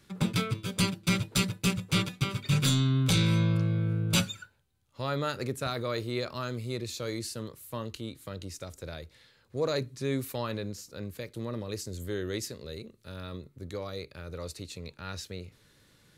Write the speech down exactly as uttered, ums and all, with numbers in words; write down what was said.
Hi, Matt, the Guitar Guy here. I'm here to show you some funky, funky stuff today. What I do find, and in fact, one of my lessons very recently, um, the guy uh, that I was teaching asked me,